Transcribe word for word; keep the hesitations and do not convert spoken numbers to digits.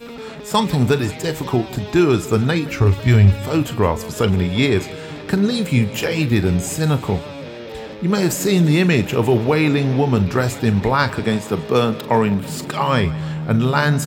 Something that is difficult to do, as the nature of viewing photographs for so many years can leave you jaded and cynical. You may have seen the image of a wailing woman dressed in black against a burnt orange sky and landscape